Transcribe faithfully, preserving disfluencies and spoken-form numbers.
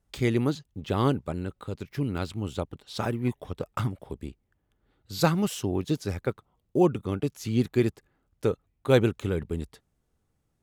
کھیلِ منٛز جان بننہٕ خٲطرٕ چُھ نظم و ضبط ساروٕے کھۄتہٕ اہم خوٗبی۔ زانٛہہ مہٕ سوچ زِ ژٕ ہیٚککھ اوٚڑ گٲنٹہٕ ژیرۍ کٔرتھ تہٕ قٲبل کھلٲڑۍ بٔنتھ۔